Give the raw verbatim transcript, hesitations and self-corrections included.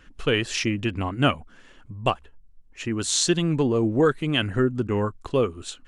place she did not know, but she was sitting below working and heard the door close.